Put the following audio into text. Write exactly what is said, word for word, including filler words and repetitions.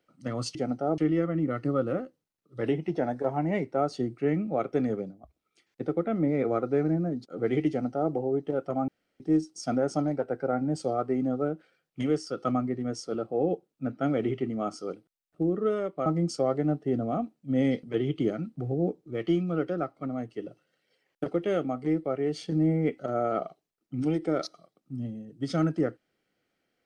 දැන් ඔස්ට්‍රේලියා ජනතාව ඔස්ට්‍රේලියාව වැනි රටවල වැඩිහිටි ජනගහනය ඉතා ශීඝ්‍රයෙන් වර්ධනය වෙනවා. එතකොට මේ වර්ධනය වෙන වැඩිහිටි ජනතාව බොහෝ විට තමන්ගේ සඳ සමය ගත කරන්නේ ස්වාධීනව නිවෙස් තමන්ගේ නිවෙස්වල හෝ නැත්නම් වැඩිහිටි නිවාසවල. පූර්ව පරමින් සොයාගෙන තියෙනවා මේ වැඩිහිටියන් බොහෝ වැටීම් වලට ලක්වනවා කියලා. එතකොට මගේ පර්යේෂණයේ මූලික දිශානතියක්